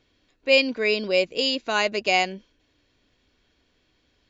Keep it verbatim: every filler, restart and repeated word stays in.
Bin green with e five again.